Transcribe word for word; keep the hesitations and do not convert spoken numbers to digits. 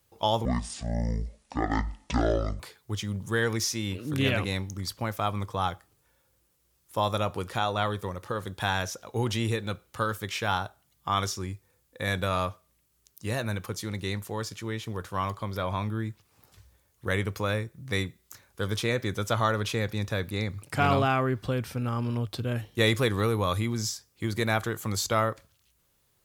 all the way through, got a dunk, which you rarely see for the yeah. end of the game. Leaves point five on the clock. Followed up with Kyle Lowry throwing a perfect pass, O G hitting a perfect shot, honestly. And, uh, yeah, and then it puts you in a game four situation where Toronto comes out hungry, ready to play. They, they're the champions. That's a heart of a champion type game. Kyle you know? Lowry played phenomenal today. Yeah, he played really well. He was he was getting after it from the start.